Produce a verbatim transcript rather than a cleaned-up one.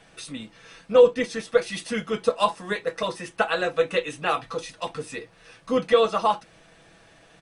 me. No disrespect, she's too good to offer it. The closest that I'll ever get is now because she's opposite. Good girls are hot.